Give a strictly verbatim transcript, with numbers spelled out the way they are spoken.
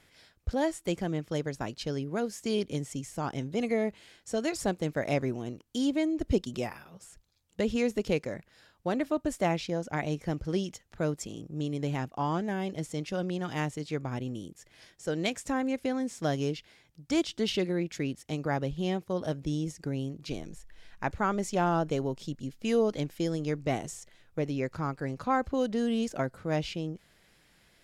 Plus, they come in flavors like chili roasted and sea salt and vinegar, so there's something for everyone, even the picky gals. But here's the kicker. Wonderful pistachios are a complete protein, meaning they have all nine essential amino acids your body needs. So next time you're feeling sluggish, ditch the sugary treats and grab a handful of these green gems. I promise y'all they will keep you fueled and feeling your best, whether you're conquering carpool duties or crushing